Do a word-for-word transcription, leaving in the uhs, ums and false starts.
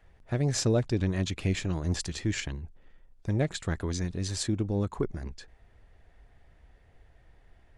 Having selected an educational institution, the next requisite is a suitable equipment.